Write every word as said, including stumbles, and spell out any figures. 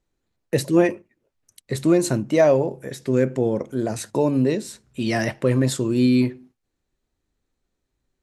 Estuve, estuve en Santiago, estuve por Las Condes y ya después me subí.